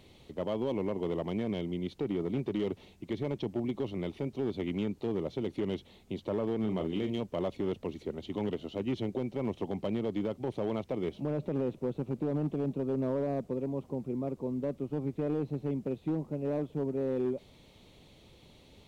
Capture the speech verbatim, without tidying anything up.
Acabado a lo largo de la mañana el Ministerio del Interior y que se han hecho públicos en el Centro de Seguimiento de las Elecciones instalado en el madrileño Palacio de Exposiciones y Congresos. Allí se encuentra nuestro compañero Didac Boza. Buenas tardes. Buenas tardes. Pues efectivamente dentro de una hora podremos confirmar con datos oficiales esa impresión general sobre el